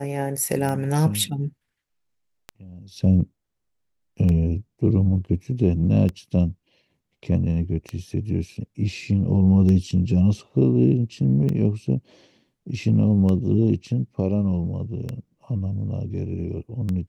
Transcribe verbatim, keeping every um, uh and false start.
Yani Selami ne Sen yapacağım? yani sen e, durumun kötü de ne açıdan kendini kötü hissediyorsun? İşin olmadığı için canı sıkıldığı için mi yoksa işin olmadığı için paran olmadığı anlamına geliyor. Onun